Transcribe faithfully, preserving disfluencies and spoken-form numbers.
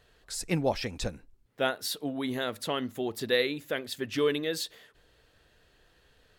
in Washington. That's all we have time for today. Thanks for joining us.